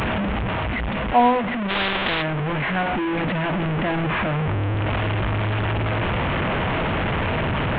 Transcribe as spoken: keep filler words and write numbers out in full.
All too well were happy at having done so.